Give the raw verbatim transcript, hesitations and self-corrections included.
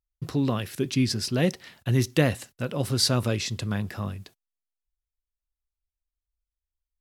simple life that Jesus led and his death that offers salvation to mankind.